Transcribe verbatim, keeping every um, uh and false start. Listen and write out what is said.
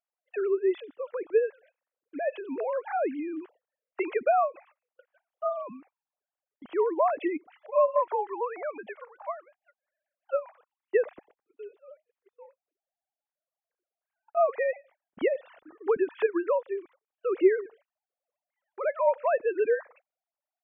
Realization, stuff like this, matches more of how you think about, um, your logic while also overloading on the different requirements. So, yes. Okay, yes, what does set result do? So here, what I call apply visitor,